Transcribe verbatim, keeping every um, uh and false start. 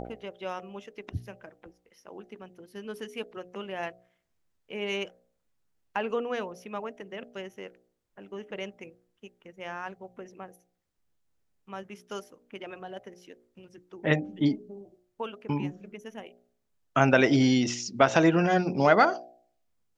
que ya llevan mucho tiempo sin sacar pues esta última, entonces no sé si de pronto le dan eh, algo nuevo, si me hago entender, puede ser algo diferente, que, que sea algo pues más, más vistoso, que llame más la atención, no sé tú, En- y, tú, por lo que mm, piensas, que piensas ahí. ándale, ¿y s- va a salir una nueva?